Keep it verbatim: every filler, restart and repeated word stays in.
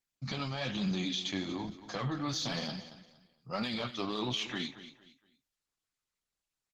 You can imagine these two, covered with sand, running up the little street.